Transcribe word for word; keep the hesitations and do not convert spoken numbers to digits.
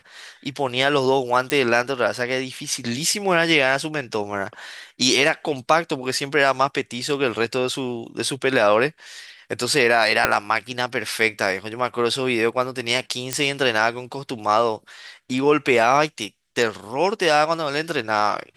y ponía los dos guantes delante, otra vez, o sea que dificilísimo era llegar a su mentón, ¿verdad? Y era compacto porque siempre era más petizo que el resto de, su, de sus peleadores. Entonces era, era la máquina perfecta, viejo. Yo me acuerdo de esos videos cuando tenía quince y entrenaba con Costumado y golpeaba y te, terror te daba cuando él entrenaba.